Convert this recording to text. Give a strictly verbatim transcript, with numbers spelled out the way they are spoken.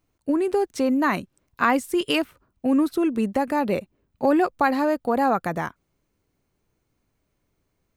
ᱩᱱᱤ ᱫᱚ ᱪᱮᱱᱱᱟᱭ ᱟᱭᱹ ᱥᱤᱹ ᱮᱯᱷ ᱩᱱᱩᱥᱩᱞ ᱵᱤᱨᱫᱟᱹᱜᱟᱲ ᱨᱮ ᱚᱞᱚᱜ ᱯᱟᱲᱦᱟᱣ ᱮ ᱠᱚᱨᱟᱣ ᱟᱠᱟᱫᱟ ᱾